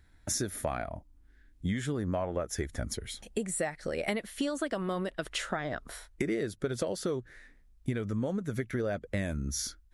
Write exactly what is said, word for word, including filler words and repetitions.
Massive file, usually modeled out safe tensors. Exactly. And it feels like a moment of triumph. It is, but it's also, you know, the moment the Victory Lap ends,